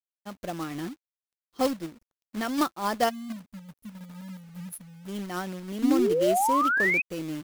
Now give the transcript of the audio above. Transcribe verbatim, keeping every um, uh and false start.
ಪ್ರಮಾಣ. ಹೌದು, ನಮ್ಮ ಆದಾಯ ಮತ್ತು ವೆಚ್ಚಗಳನ್ನು ನಿರ್ವಹಿಸುವಲ್ಲಿ ನಾನು ನಿಮ್ಮೊಂದಿಗೆ ಸೇರಿಕೊಳ್ಳುತ್ತೇನೆ.